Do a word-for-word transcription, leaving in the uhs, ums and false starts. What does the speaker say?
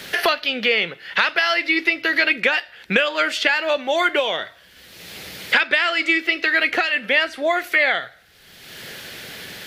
fucking game. How badly do you think they're gonna gut Middle-earth's Shadow of Mordor? How badly do you think they're gonna cut Advanced Warfare?